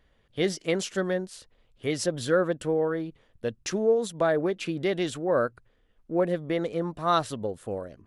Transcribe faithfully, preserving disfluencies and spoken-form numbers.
His instruments, his observatory, the tools by which he did his work would have been impossible for him.